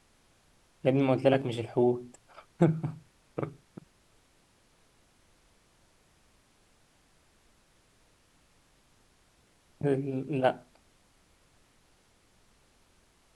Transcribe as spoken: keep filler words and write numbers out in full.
يا ابني ما قلت لك مش الحوت. لا.